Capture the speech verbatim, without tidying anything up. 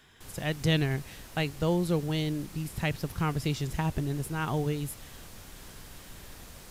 at dinner. Like, those are when these types of conversations happen, and it's not always